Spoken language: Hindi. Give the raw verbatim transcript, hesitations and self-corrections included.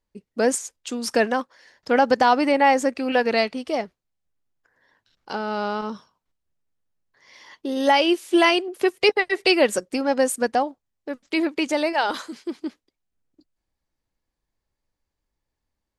बस चूज करना। थोड़ा बता भी देना ऐसा क्यों लग रहा है, ठीक है। लाइफ लाइन फिफ्टी फिफ्टी कर सकती हूँ मैं, बस बताओ। फिफ्टी फिफ्टी चलेगा?